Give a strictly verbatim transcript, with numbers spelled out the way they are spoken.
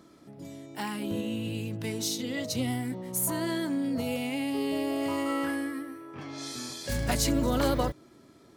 爱已被时间撕裂，爱情过了爆。